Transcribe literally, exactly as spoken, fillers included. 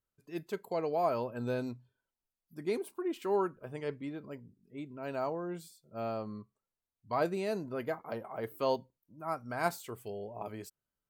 it took quite a while, and then the game's pretty short. I think I beat it in like eight, nine hours. Um, by the end, like I, I felt not masterful, obviously,